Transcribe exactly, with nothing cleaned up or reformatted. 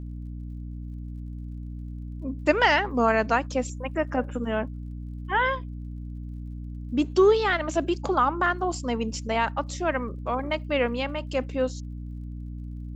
Değil mi bu arada? Kesinlikle katılıyorum. Ha, bir duy yani mesela bir kulağın bende olsun evin içinde. Yani atıyorum örnek veriyorum yemek yapıyorsun.